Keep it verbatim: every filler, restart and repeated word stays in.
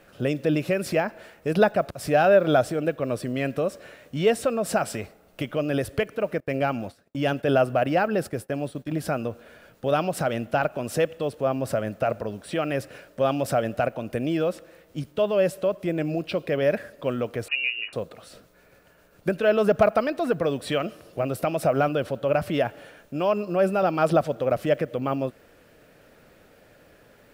La inteligencia es la capacidad de relación de conocimientos y eso nos hace que con el espectro que tengamos y ante las variables que estemos utilizando, podamos aventar conceptos, podamos aventar producciones, podamos aventar contenidos y todo esto tiene mucho que ver con lo que somos nosotros. Dentro de los departamentos de producción, cuando estamos hablando de fotografía, no, no es nada más la fotografía que tomamos